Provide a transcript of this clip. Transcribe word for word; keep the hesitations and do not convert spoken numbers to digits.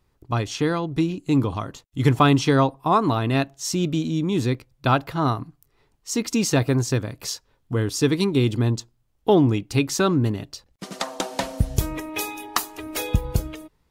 by Cheryl B. Engelhardt. You can find Cheryl online at c b e music dot com. sixty second Civics, where civic engagement only takes a minute.